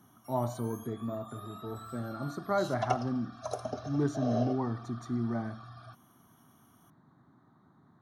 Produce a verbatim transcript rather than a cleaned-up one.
Also a big Mott the Hoople fan. I'm surprised I haven't listened more to T-Rack.